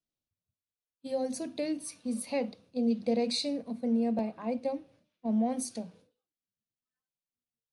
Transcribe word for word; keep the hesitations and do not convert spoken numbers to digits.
He also tilts his head in the direction of a nearby item or monster.